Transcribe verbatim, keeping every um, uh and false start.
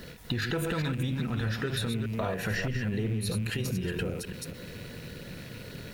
Die Stiftungen bieten Unterstützung bei verschiedenen Lebens- und Krisensituationen.